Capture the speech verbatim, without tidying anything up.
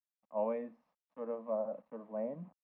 always sort of uh, sort of lane.